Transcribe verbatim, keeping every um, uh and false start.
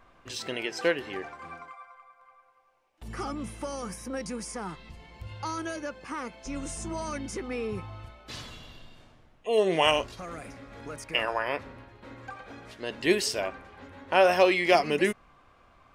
Just gonna get started here. Come forth, Medusa. Honor the pact you've sworn to me. Oh wow. Alright, let's go. Medusa? How the hell you got Medusa?